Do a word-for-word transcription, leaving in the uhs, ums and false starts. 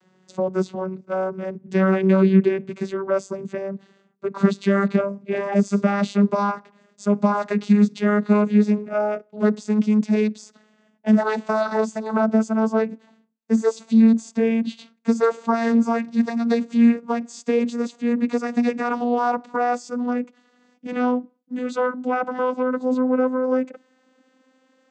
For this one, uh, man, Darren, I know you did because you're a wrestling fan, but Chris Jericho, yeah, and Sebastian Bach. So Bach accused Jericho of using uh, lip-syncing tapes, and then I thought, I was thinking about this, and I was like, is this feud staged? Because they're friends, like, do you think that they feud, like, stage this feud? Because I think it got him a lot of press, and, like, you know, news or blabbermouth articles or whatever, like,